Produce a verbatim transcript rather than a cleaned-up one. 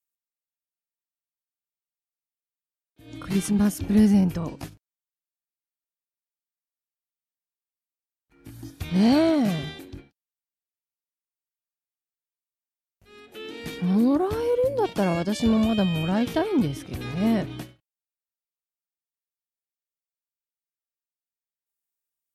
クリスマスプレゼントねえ、もらえるんだったら私もまだもらいたいんですけどね。